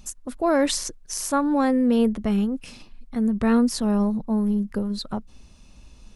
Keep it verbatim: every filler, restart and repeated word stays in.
Of course, someone made the bank, and the brown soil only goes up.